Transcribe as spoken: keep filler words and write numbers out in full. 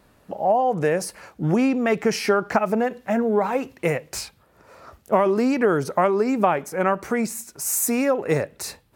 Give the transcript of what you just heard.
all this, we make a sure covenant and write it. Our leaders, our Levites, and our priests seal it.